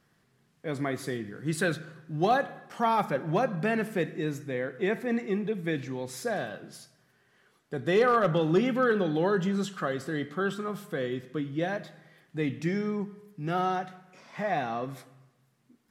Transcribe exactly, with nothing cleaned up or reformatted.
as my Savior. He says, what profit, what benefit is there if an individual says that they are a believer in the Lord Jesus Christ, they're a person of faith, but yet they do not have